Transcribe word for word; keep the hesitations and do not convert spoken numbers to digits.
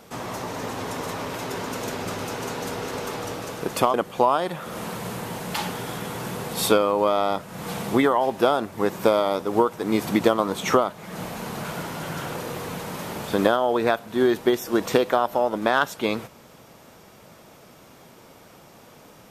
The top applied. So uh, we are all done with uh, the work that needs to be done on this truck. So now all we have to do is basically take off all the masking.